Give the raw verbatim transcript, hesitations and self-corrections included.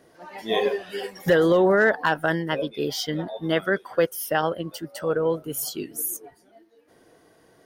The lower Avon navigation never quite fell into total disuse.